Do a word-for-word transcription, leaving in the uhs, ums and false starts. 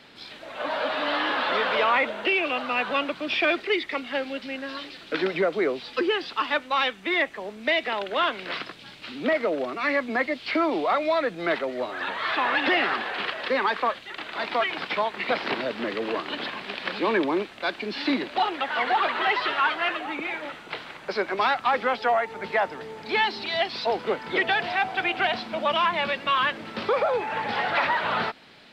You'd be ideal on my wonderful show. Please come home with me now. Uh, do you have wheels? Oh, yes, I have my vehicle, Mega One. Mega One? I have Mega Two. I wanted Mega One. Sorry. Damn. Damn, I thought... I thought Charlton Heston had Mega One. It's the only one that can see it. Wonderful. What a blessing I ran into you. Listen, am I, I dressed all right for the gathering? Yes, yes. Oh, good, good. You don't have to be dressed for what I have in mind. Woo-hoo!